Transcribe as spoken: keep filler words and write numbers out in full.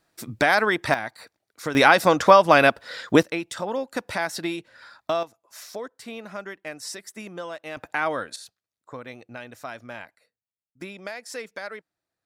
battery pack for the iPhone twelve lineup with a total capacity of one thousand four hundred sixty milliamp hours, quoting nine to five Mac. The MagSafe battery